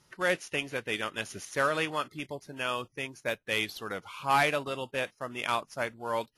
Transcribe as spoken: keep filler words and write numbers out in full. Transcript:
secrets, things that they don't necessarily want people to know, things that they sort of hide a little bit from the outside world.